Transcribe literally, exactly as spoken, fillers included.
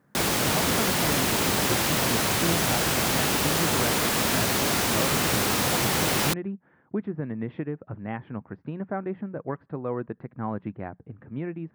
Which is an initiative of National Christina Foundation that works to lower the technology gap in communities